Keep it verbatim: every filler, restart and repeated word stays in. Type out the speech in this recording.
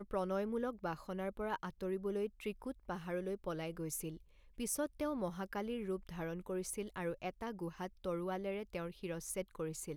প্ৰণয়মূলক বাসনাৰ পৰা আঁতৰিবলৈ ত্ৰিকুট পাহাৰলৈ পলাই গৈছিল, পিছত তেওঁ মহাকালীৰ ৰূপ ধাৰণ কৰিছিল আৰু এটা গুহাত তৰোৱালেৰে তেওঁৰ শিৰচ্ছেদ কৰিছিল।